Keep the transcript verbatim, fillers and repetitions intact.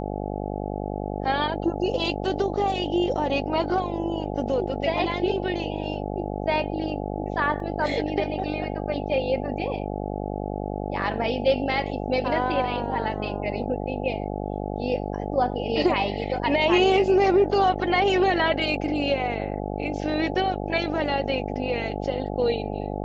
हाँ, क्योंकि एक तो तू खाएगी और एक मैं खाऊंगी, तो दो तो तेरे को लानी पड़ेगी। एग्जैक्टली, साथ में कंपनी देने के लिए भी तो कोई चाहिए तुझे। यार भाई देख, मैं इसमें भी ना तेरा ही भला देख रही हूँ, ठीक है, कि तू अकेले खाएगी तो अच्छा नहीं। इसमें भी तो अपना ही भला देख रही है, इसमें भी तो अपना ही भला देख रही है। चल कोई नहीं।